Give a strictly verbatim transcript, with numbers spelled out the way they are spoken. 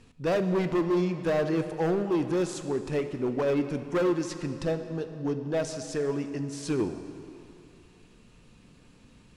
Then we believe that if only this were taken away, the greatest contentment would necessarily ensue.